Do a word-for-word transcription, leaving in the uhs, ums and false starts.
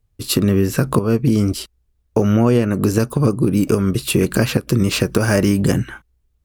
Ebicu nibiza kuba bingi, omwanya niguza kuba guri omu bicweka ashatu n'eishatu ahari igana.